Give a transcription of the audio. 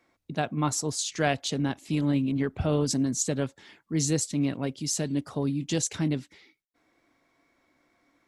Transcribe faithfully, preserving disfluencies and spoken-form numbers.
that muscle stretch and that feeling in your pose. And instead of resisting it, like you said, Nicole, you just kind of